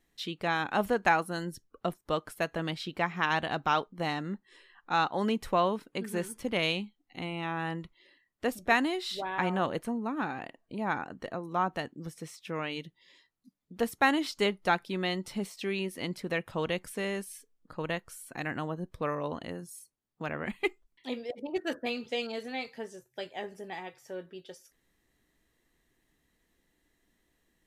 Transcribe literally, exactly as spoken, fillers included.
Mexica, of the thousands of books that the Mexica had about them, uh, only twelve exist mm-hmm. today. And the Spanish, wow. I know, it's a lot. Yeah, a lot that was destroyed. The Spanish did document histories into their codexes. Codex, I don't know what the plural is. Whatever. I think it's the same thing, isn't it? Because it's like ends in an X, so it'd be just